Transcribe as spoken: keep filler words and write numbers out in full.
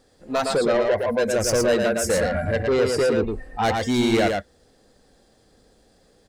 Nacional de Alfabetização da Idade Certa, reconhecendo aqui a